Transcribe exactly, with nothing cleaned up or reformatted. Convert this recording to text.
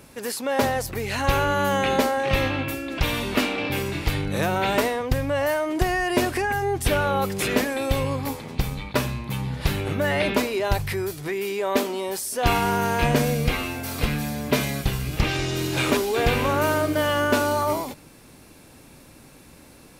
This mess behind. I am the man that you can talk to. Maybe I could be on your side. Who am I now?